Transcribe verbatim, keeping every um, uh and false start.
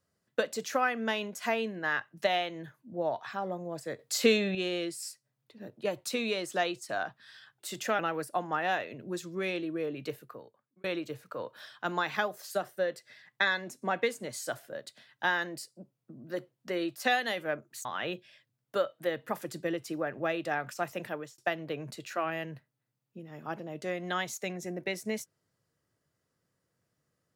But to try and maintain that, then what? How long was it? Two years. Yeah, two years later, to try and I was on my own was really, really difficult. Really difficult. And my health suffered and my business suffered. And the the turnover was high, but the profitability went way down because I think I was spending to try and, you know, I don't know, doing nice things in the business.